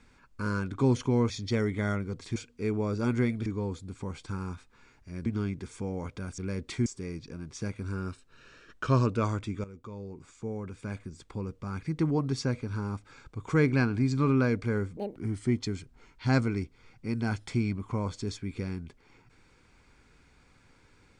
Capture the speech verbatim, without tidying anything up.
And the goal scorers, Jerry Garland got the two. It was Andrew English two goals in the first half, uh, nine to four. That's it led to the stage, and in the second half, Cathal Doherty got a goal for the Fechins to pull it back. I think they won the second half, but Craig Lennon, he's another Louth player who features heavily in that team across this weekend.